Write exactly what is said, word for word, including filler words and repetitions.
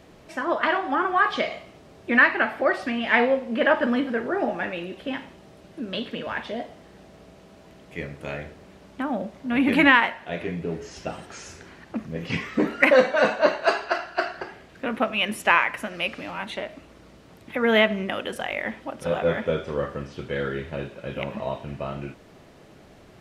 So I don't want to watch it. You're not going to force me. I will get up and leave the room. I mean, you can't make me watch it. Can't I? No. No, I you can, cannot. I can build stocks. Make you... It's going to put me in stocks and make me watch it. I really have no desire whatsoever. That, that, that's a reference to Barry. I, I don't yeah. often bond it.